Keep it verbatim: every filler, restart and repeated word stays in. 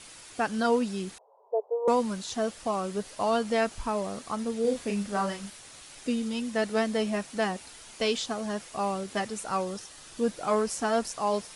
But know ye that the Romans shall fall with all their power on the wolfing dwelling, deeming that when they have that, they shall have all that is ours, with ourselves also.